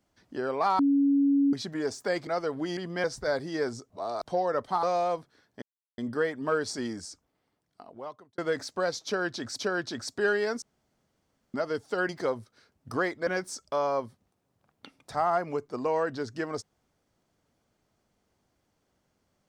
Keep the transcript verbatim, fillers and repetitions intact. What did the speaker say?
You're alive. We should be a stake and other we miss that he has uh, poured upon love and great mercies. Uh, welcome to the Express Church Ex Church Experience. Another thirty of great minutes of time with the Lord, just giving us